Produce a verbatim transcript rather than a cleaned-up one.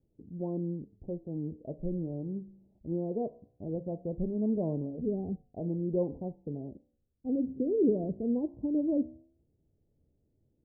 one person's opinion, and you're like, oh, I guess that's the opinion I'm going with. Yeah. And then you don't question it. And it's dangerous, and that's kind of like,